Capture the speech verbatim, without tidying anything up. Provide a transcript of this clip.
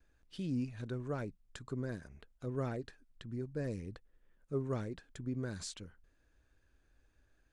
He had a right to command, a right to be obeyed, a right to be master.